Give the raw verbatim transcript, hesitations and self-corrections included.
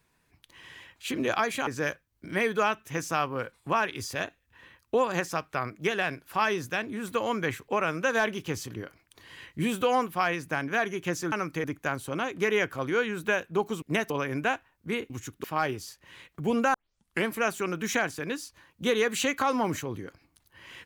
Şimdi Ayşe teyze mevduat hesabı var ise o hesaptan gelen faizden yüzde on beş oranında vergi kesiliyor. yüzde on faizden vergi kesildi hanım tedikten sonra geriye kalıyor yüzde dokuz net olayında bir buçuk faiz. Bundan enflasyonu düşerseniz geriye bir şey kalmamış oluyor.